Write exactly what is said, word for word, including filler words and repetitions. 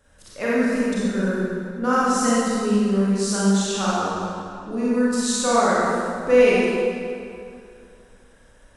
Everything to her, not a cent to me nor his son's child. We were to starve, beg.